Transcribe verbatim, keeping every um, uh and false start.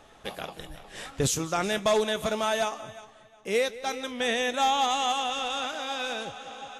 कर देने। ते सुल्ताने बाऊ ने फरमाया ए तन मेरा